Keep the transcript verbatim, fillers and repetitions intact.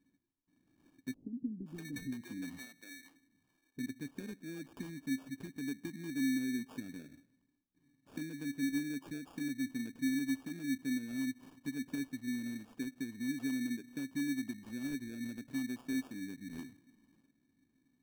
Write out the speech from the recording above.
But something began to happen, and the pathetic words came from some people that didn't even know each other. Some of them from in the church, some of them from the community, some of them from around different places in the United States. There was one gentleman that felt he needed to drive here and have a conversation with me.